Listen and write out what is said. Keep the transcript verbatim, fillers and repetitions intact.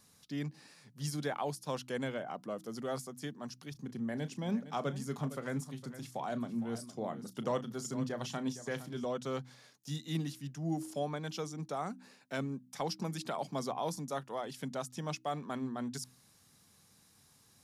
stehen, wie so der Austausch generell abläuft. Also du hast erzählt, man spricht mit dem Management, Management aber diese Konferenz aber richtet sich vor allem an Investoren. Das bedeutet, es sind ja wahrscheinlich sehr viele Leute, die ähnlich wie du Fondsmanager sind da. Ähm, tauscht man sich da auch mal so aus und sagt, oh, ich finde das Thema spannend, man, man diskutiert